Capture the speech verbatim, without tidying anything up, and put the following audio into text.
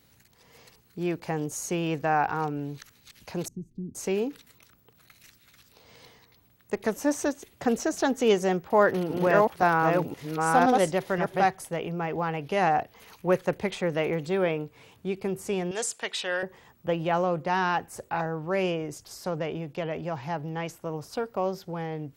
You can see the um, consistency. The consist consistency is important with um, some of the different effects that you might want to get with the picture that you're doing. You can see in this picture the yellow dots are raised so that you get it. You'll have nice little circles when